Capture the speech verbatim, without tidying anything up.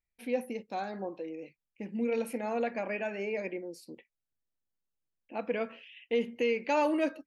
Filosofía sí estaba en Montevideo, que es muy relacionado a la carrera de agrimensura. ¿Ah? Pero este, cada uno de estos